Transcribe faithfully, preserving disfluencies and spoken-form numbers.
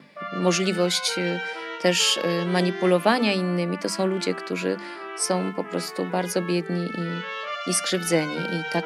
możliwość też manipulowania innymi, to są ludzie, którzy są po prostu bardzo biedni i, i skrzywdzeni. I tak